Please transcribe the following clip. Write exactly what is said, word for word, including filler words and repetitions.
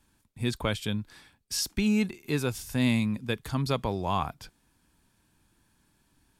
His question, speed is a thing that comes up a lot.